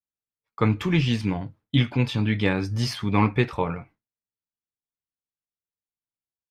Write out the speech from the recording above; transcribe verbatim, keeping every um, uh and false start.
Comme tous les gisements, il contient du gaz dissous dans le pétrole.